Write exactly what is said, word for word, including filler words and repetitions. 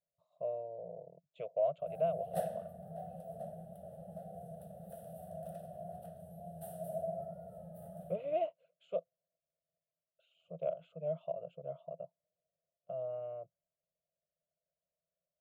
后韭黄炒鸡蛋我很喜欢。别别别，说说点说点好的，说点好的。嗯、呃，